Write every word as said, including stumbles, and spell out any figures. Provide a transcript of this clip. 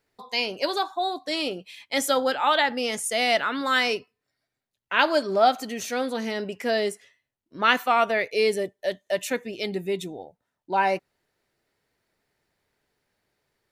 thing. It was a whole thing. And so with all that being said, I'm like, I would love to do shrooms with him because my father is a, a, a trippy individual. Like,